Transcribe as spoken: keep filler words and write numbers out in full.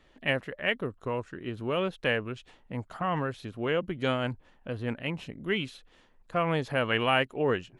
After agriculture is well established and commerce is well begun, as in ancient Greece, colonies have a like origin.